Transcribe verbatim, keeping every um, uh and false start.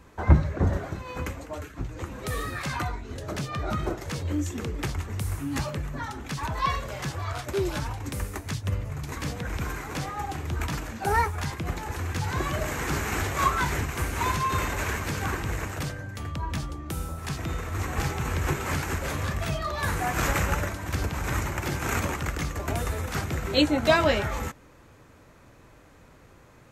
Ethan, go it.